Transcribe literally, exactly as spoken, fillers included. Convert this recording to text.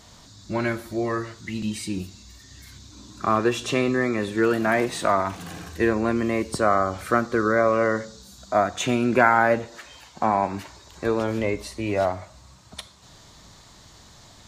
one M four B D C. Uh, this chainring is really nice. Uh, it eliminates uh, front derailleur, uh, chain guide. Um, it eliminates the uh,